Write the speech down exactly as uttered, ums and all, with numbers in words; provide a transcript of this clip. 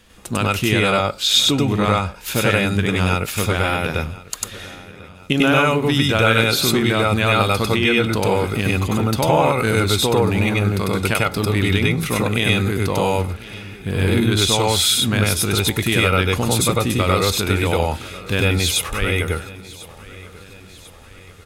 markera stora förändringar för världen. Innan jag går vidare så vill jag att ni alla tar del av en kommentar över stormningen av The Capitol Building från en av U S A:s mest respekterade konservativa röster idag, Dennis Prager.